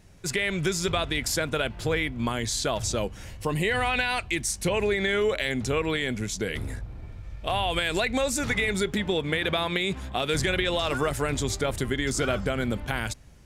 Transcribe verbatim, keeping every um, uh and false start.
This game, this is about the extent that I played myself, so from here on out, it's totally new and totally interesting. Oh man, like most of the games that people have made about me, uh, there's gonna be a lot of referential stuff to videos that I've done in the past.